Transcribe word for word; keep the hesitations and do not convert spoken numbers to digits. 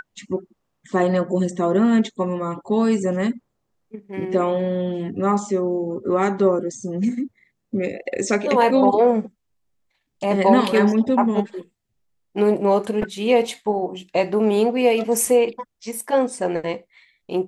Tipo, vai em algum restaurante, come uma coisa, né? Uhum. Então, nossa, eu, eu adoro, assim. Só que é Não, é porque eu, bom. É é, bom não, que é o muito bom. sábado, no, no outro dia, tipo, é domingo e aí você descansa, né?